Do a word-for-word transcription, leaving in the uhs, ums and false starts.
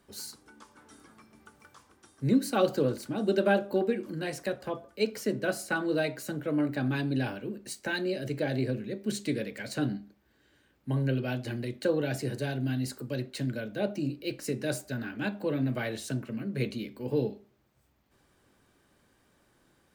New south वेल्समा बुधबार covid उन्नाइसका थप एक सय दस सामुदायिक सङ्क्रमणका मामिलाहरू स्थानीय अधिकारीहरूले पुष्टि गरेका छन्। मङ्गलबार झन्डै चौरासी हजार मानिसको परीक्षण गर्दा ती एक सय दस जनामा कोरोना भाइरस सङ्क्रमण भेटिएको हो।